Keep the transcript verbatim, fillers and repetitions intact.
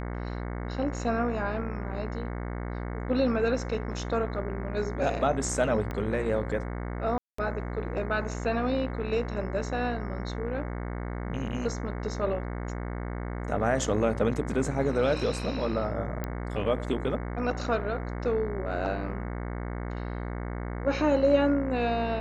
دخلت ثانوي عام عادي، وكل المدارس كانت مشتركة بالمناسبة لا بعد يعني. الثانوي الكلية وكده. اه بعد الكل... بعد الثانوي كلية هندسة المنصورة، م-م. قسم اتصالات. طب عايش والله. طب انت بتدرسي حاجة دلوقتي اصلا ولا اتخرجتي وكده؟ انا اتخرجت و... وحاليا